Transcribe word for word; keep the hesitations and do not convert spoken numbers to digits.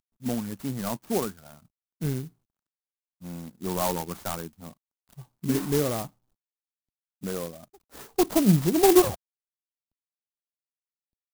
梦里进去，然后坐了起来。嗯嗯，又把我老婆吓了一跳。没没有了，没有了。我操，你这个梦都